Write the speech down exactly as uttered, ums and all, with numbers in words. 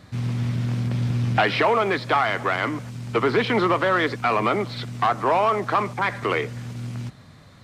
As shown on this diagram, the positions of the various elements are drawn compactly